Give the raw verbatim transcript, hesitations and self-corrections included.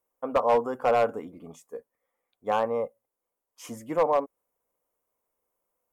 hem de aldığı karar da ilginçti. Yani çizgi roman